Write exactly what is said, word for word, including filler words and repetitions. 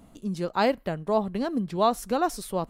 Injil air dan roh dengan menjual segala sesuatu